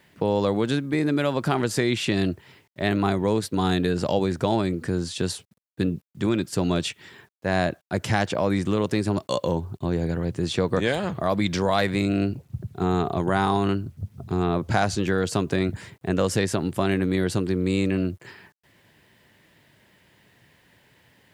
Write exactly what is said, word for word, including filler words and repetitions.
or we'll just be in the middle of a conversation and my roast mind is always going because just been doing it so much that I catch all these little things. I'm like, uh-oh, oh yeah, I got to write this joke. Or, yeah. or I'll be driving uh, around uh, a passenger or something and they'll say something funny to me or something mean and